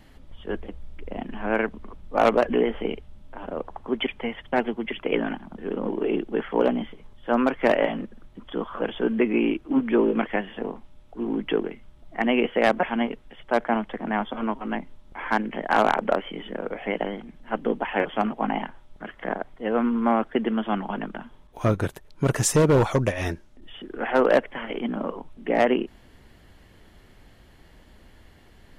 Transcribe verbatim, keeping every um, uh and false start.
soo tag habar walba dhalisay ku jirtay isbitaalka ku jirtay iyadana way way foolanaysay soo marka intuu khar soo degay uu joogay markaas isagoo uu joogay aniga isaga baxnay isbitaalkan u tagnay soo noqonay waxaan cabdicasiis waxay raadeen hadduu baxay soo noqonaya marka eeba ma kadib ma soo noqoninba waa gartay marka seeba wax u dhaceen waxa uu eg tahay inuu gaari